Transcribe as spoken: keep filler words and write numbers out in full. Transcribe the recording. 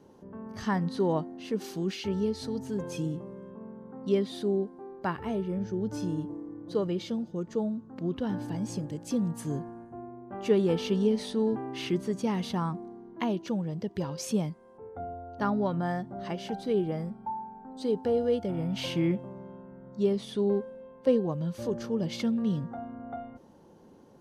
看作是服侍耶稣自己。耶稣把爱人如己作为生活中不断反省的镜子，这也是耶稣十字架上爱众人的表现。当我们还是罪人、最卑微的人时，耶稣为我们付出了生命。